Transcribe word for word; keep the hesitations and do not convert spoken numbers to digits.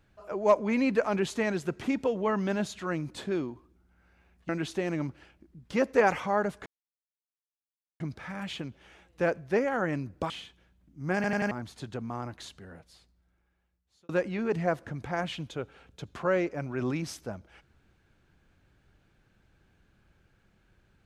What we need to understand is the people we're ministering to, you're understanding them, get that heart of compassion that they are in bondage many times to demonic spirits, so that you would have compassion to, to pray and release them.